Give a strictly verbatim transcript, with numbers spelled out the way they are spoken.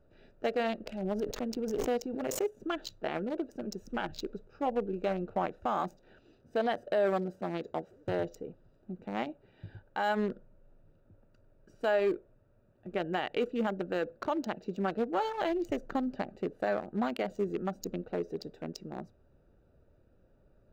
They're going, okay, was it twenty, was it thirty? Well, it said smashed there. In order for something to smash, it was probably going quite fast. So let's err on the side of thirty, okay? Um, so, again, there, if you had the verb contacted, you might go, well, it only says contacted. So my guess is it must have been closer to twenty miles.